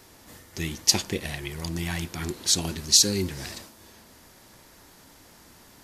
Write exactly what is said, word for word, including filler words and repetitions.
the tappet area on the A bank side of the cylinder head.